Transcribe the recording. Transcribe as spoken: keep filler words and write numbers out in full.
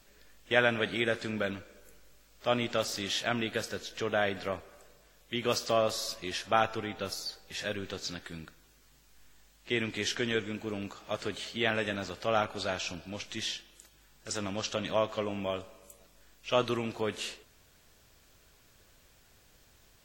Jelen vagy életünkben, tanítasz és emlékeztetsz csodáidra, vigasztalsz és bátorítasz és erőt adsz nekünk. Kérünk és könyörgünk, Urunk, add, hogy ilyen legyen ez a találkozásunk most is, ezen a mostani alkalommal, s add, Urunk, hogy